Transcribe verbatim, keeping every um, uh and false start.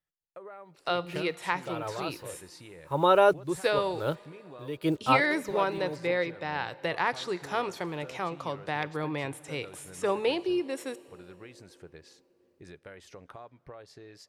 of the attacking tweets. So here's one that's very bad that actually comes from an account called Bad Romance Takes. So maybe this is... What are the reasons for this? Is it very strong carbon prices?